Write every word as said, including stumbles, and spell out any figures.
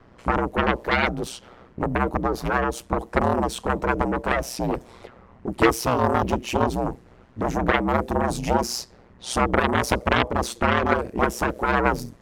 foram colocados no banco dos réus por crimes contra a democracia. O que esse ineditismo do julgamento nos diz sobre a nossa própria história e as sequelas